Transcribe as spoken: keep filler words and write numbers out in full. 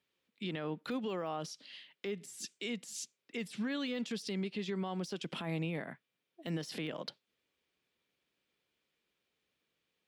you know, Kubler-Ross, it's it's it's really interesting because your mom was such a pioneer in this field.